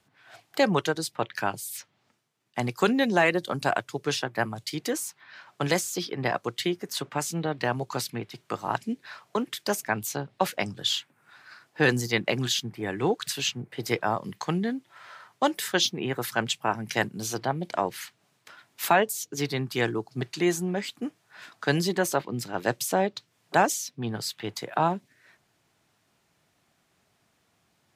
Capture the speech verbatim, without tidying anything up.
der Mutter des Podcasts. Eine Kundin leidet unter atopischer Dermatitis und lässt sich in der Apotheke zu passender Dermokosmetik beraten und das Ganze auf Englisch. Hören Sie den englischen Dialog zwischen P T A und Kundin und frischen Ihre Fremdsprachenkenntnisse damit auf. Falls Sie den Dialog mitlesen möchten, können Sie das auf unserer Website das P T A